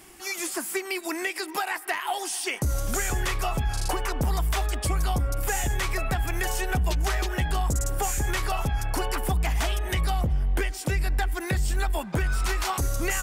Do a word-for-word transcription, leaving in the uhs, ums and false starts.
You used to see me with niggas, but that's that old shit. Real nigga, quick to pull a fucking trigger. Fat niggas, definition of a real nigga. Fuck nigga, quick to fucking hate nigga. Bitch nigga, definition of a bitch nigga. Now